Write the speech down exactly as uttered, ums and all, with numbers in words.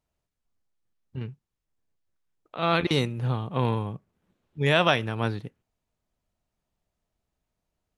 うん。ありえんな。うん。もうやばいな、マジで。